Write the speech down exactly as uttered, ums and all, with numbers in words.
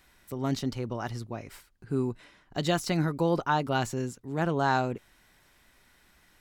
the luncheon table at his wife, who, adjusting her gold eyeglasses, read aloud,